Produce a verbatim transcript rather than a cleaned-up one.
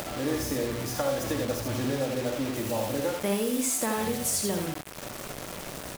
Res je izhajalo iz tega, da smo želeli delati nekaj dobrega. They started slow.